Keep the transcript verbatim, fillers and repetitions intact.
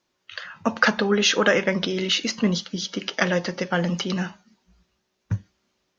Ob katholisch oder evangelisch, ist mir nicht wichtig, erläuterte Valentina.